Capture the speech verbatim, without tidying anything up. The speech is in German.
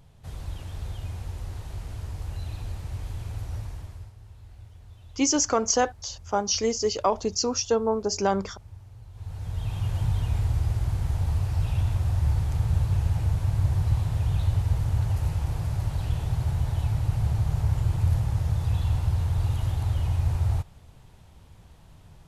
Dieses Konzept fand schließlich auch die Zustimmung des Landkreises.